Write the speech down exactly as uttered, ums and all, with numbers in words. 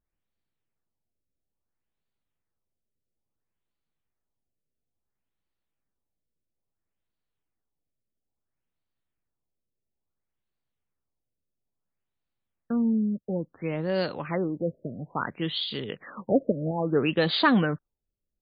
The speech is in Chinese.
嗯，我觉得我还有一个想法，就是我想要有一个上门